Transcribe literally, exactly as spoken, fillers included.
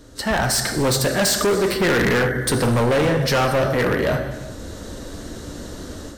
task was to escort the carrier to the Malaya-Java area.